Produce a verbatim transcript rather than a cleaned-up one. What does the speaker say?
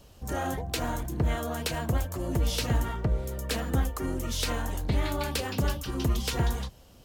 Dot, dot, now I got my cootie shot. Got my cootie shot. Now I got my cootie shot.